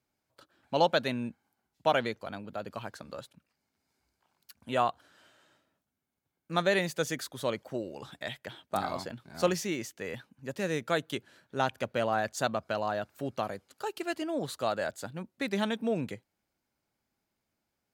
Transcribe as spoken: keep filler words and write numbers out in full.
Mä lopetin pari viikkoa ennen kuin täytin kahdeksantoista. Ja mä vedin sitä siksi, kun se oli cool ehkä pääosin. Joo, se joo. oli siistiä. Ja tietenkin kaikki lätkäpelaajat, säbäpelaajat, futarit, kaikki veti nuuskaa, tiedätkö? No pitihän nyt munkin.